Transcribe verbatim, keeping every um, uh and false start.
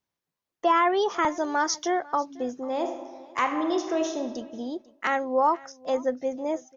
Perry has a Master of Business Administration degree and works as a business